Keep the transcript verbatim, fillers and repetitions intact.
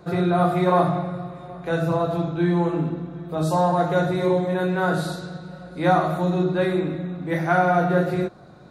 الآخرة كثرة الديون، فصار كثير من الناس يأخذ الدين بحاجة